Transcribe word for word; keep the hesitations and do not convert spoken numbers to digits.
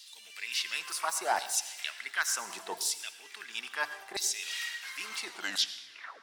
como preenchimentos faciais e aplicação de toxina botulínica, cresceram vinte e três